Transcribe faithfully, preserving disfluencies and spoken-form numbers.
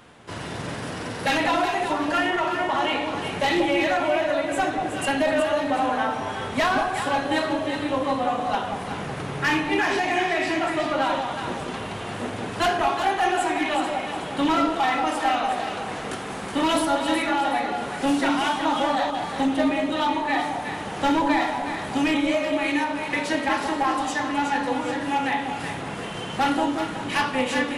कारण का होतं ओंकार डॉक्टर भारे त्यांनी गेलेला गोळ्या दिले कसं संध्याकाळी बरा होणार या श्रद्धेपुरती लोक बरा होतात आणखीन अशा काही पेशंट असतो बघा तर डॉक्टरांनी त्यांना सांगितलं तुम्हाला बायपास करावा लागेल तुम्हाला सर्जरी करावी लागेल तुमच्या हातला होड आहे तुमच्या मेंदूला अमुक आहे तमुक आहे तुम्ही एक महिन्यापेक्षा जास्त वाचू शकणार नाही जगू शकणार नाही पण तो हा पेशंट